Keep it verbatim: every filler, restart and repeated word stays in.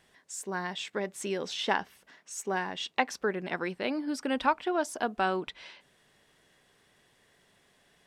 slash Red Seals chef slash expert in everything, who's going to talk to us about